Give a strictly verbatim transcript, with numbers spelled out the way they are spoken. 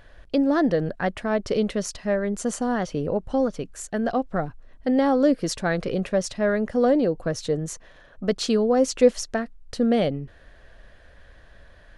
In London, I tried to interest her in society or politics and the opera, and now Luke is trying to interest her in colonial questions, but she always drifts back to men.